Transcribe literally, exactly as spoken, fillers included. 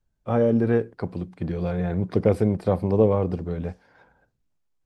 hayallere kapılıp gidiyorlar yani. Mutlaka senin etrafında da vardır böyle.